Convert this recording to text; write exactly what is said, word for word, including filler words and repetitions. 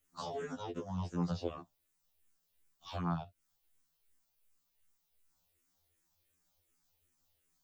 変わりがないと思いますよ、私は。はい。